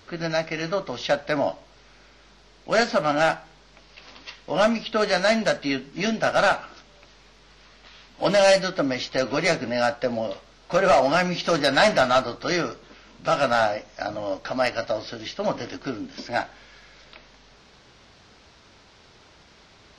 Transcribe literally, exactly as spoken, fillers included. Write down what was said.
苦でなけれどとおっしゃっても、親様が拝み祈祷じゃないんだって言うんだから、お願い勤めしてご利益願っても、これは拝み祈祷じゃないんだなどというバカなあの構え方をする人も出てくるんですが、